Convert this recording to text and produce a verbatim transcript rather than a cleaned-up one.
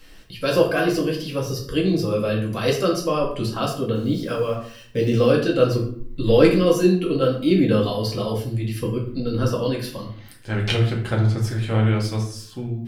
Ich weiß auch gar nicht so richtig, was das bringen soll, weil du weißt dann zwar, ob du es hast oder nicht, aber wenn die Leute dann so Leugner sind und dann eh wieder rauslaufen wie die Verrückten, dann hast du auch nichts von. Ja, ich glaube, ich habe gerade tatsächlich heute erst was zu